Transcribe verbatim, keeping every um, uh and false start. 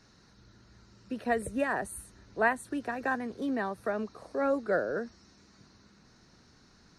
Because yes, last week I got an email from Kroger